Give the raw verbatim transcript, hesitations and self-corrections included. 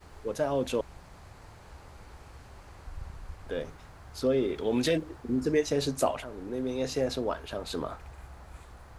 我在澳洲，对，所以我们这你们这边现在是早上，你们那边应该现在是晚上是吗？